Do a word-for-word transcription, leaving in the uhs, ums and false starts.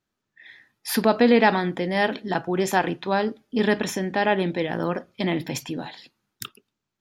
Su papel era mantener la pureza ritual y representar al emperador en el festival.